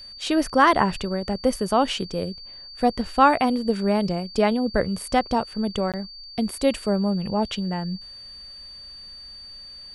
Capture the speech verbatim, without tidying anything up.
She was glad afterward that this is all she did, for at the far end of the veranda, Daniel Burton stepped out from a door and stood for a moment watching them.